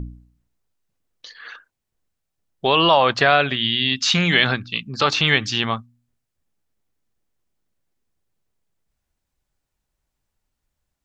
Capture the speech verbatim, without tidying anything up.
我老家离清远很近，你知道清远鸡吗？